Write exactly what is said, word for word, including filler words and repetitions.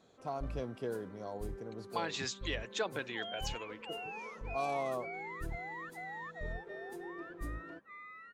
Tom Kim carried me all week, and it was great. Why don't you just, yeah, jump into your bets for the week? Uh,